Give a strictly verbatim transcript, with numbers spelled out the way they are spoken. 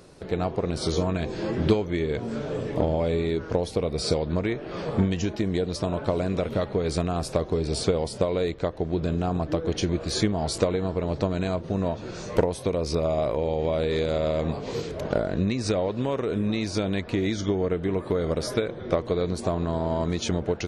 Naporne sezone dobije ovaj, prostora da se odmori, međutim jednostavno kalendar kako je za nas, tako je za sve ostale i kako bude nama, tako će biti svima ostalima, prema tome nema puno prostora za ovaj, ni za odmor, ni za neke izgovore bilo koje vrste, tako da jednostavno mi ćemo početi